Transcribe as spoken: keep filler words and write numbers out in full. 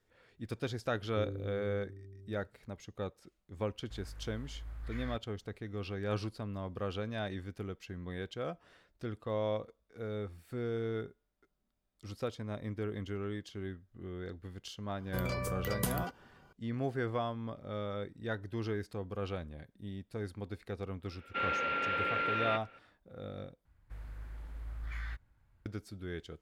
I to też jest tak, że jak na przykład walczycie z czymś, to nie ma czegoś takiego, że ja rzucam na obrażenia i wy tyle przyjmujecie, tylko wy rzucacie na endure injury, czyli jakby wytrzymanie obrażenia i mówię wam, jak duże jest to obrażenie i to jest modyfikatorem do rzutu kości, czyli de facto ja decydujecie o tym.